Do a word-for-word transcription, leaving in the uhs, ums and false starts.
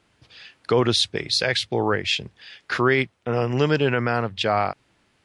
go to space, exploration, create an unlimited amount of jobs